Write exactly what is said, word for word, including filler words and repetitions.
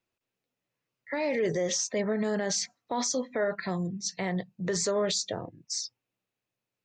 Prior to this they were known as fossil fir cones and bezoar stones.